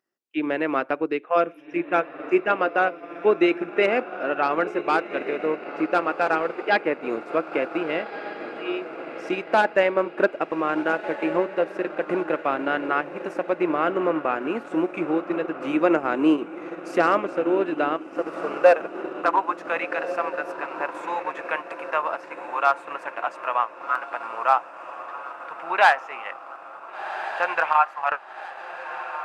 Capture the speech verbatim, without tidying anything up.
कि मैंने माता को देखा और सीता सीता माता को देखते हैं रावण से बात करते हुए, तो सीता माता रावण से क्या कहती हैं उस वक़्त? कहती हैं कि सीता तैमम कृत अपमाना कटिहौ तब सिर कठिन कृपाना नाहित सपदि मानुमम बानी सुमुखी होती न जीवन हानि श्याम सरोज दाम सब सुंदर तब बुझ करी कर सम दस कंधर सो बुझ कंठ की तब असली घोरा सुन सट अस्प्रवान पन मोरा। तो पूरा ऐसे ही है। चंद्रहास हर